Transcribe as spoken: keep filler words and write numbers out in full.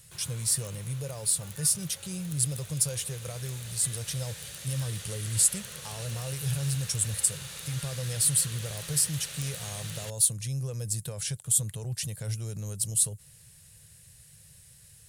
vysielanie. Vyberal som pesničky, my sme dokonca ešte v rádiu, kde som začínal, nemali playlisty, ale mali, hrali sme, čo sme chceli. Tým pádom ja som si vyberal pesničky a dával som jingle medzi to a všetko som to ručne, každú jednu vec musel